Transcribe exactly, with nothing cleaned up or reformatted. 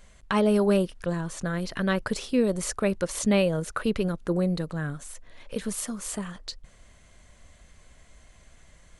I lay awake last night and I could hear the scrape of snails creeping up the window glass. It was so sad.